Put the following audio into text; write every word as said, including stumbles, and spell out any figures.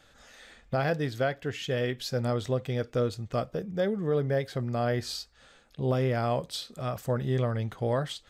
Now I had these vector shapes, and I was looking at those and thought that they would really make some nice layouts uh, for an e-learning course.